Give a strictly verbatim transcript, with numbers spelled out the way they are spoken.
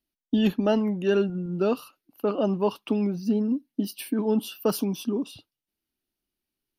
Ihr mangelnder Verantwortungssinn ist für uns fassungslos.